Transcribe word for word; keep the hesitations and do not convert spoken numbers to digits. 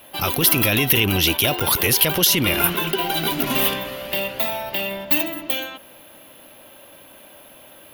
Ακούς την καλύτερη μουσική από χτες και από σήμερα.